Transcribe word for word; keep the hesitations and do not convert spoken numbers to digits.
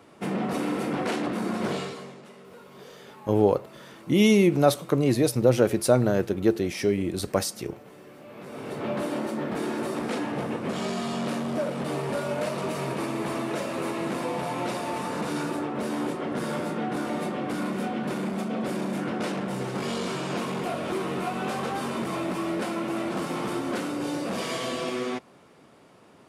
Вот. И, насколько мне известно, даже официально это где-то еще и запостил.